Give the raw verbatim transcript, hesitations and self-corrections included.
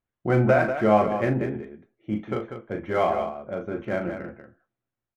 When that job ended, he took a job as a janitor.